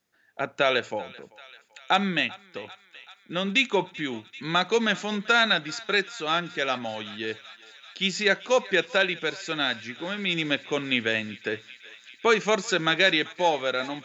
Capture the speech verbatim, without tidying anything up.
a tale foto. Ammetto, non dico più, ma come Fontana disprezzo anche la moglie. Chi si accoppia a tali personaggi come minimo è connivente. Poi forse magari è povera, non